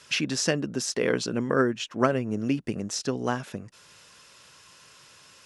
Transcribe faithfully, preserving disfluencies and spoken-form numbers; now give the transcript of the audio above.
She descended the stairs and emerged, running and leaping and still laughing.